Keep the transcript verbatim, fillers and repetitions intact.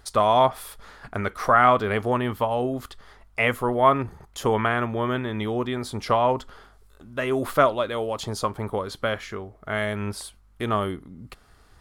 staff and the crowd and everyone involved, everyone, to a man and woman in the audience and child, they all felt like they were watching something quite special. And, you know,